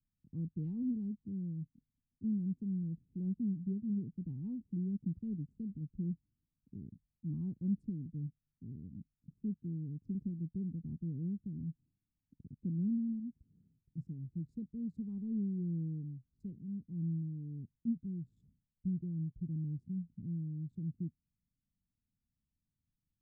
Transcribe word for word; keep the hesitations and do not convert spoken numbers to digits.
Og det er jo heller ikke øh, en eller anden sådan øh, fluffy virkelighed, for der er jo flere konkrete eksempler på øh, meget omtalte, øh, sigtede, tiltalte dømte, der er blevet overfaldet. Kan du nævne nogle af dem? Altså for eksempel så var der jo øh, sagen om øh, ubådsbyggeren Peter Madsen, øh, som fik